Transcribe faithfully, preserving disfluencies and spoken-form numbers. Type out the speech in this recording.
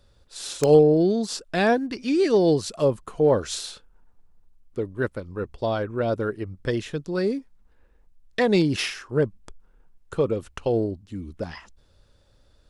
"Soles and eels, of course," the Gryphon replied rather impatiently. "Any shrimp could have told you that."